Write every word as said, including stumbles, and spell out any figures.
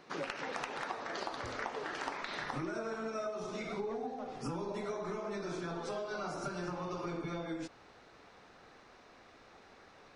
W lewym narożniku zawodnik ogromnie doświadczony, na scenie zawodowej pojawił się